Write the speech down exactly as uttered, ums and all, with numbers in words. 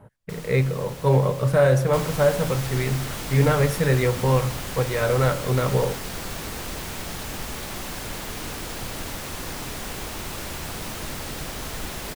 eh, co- como, o sea, se me han pasado a desapercibir y una vez se le dio por, por llevar una, una voz.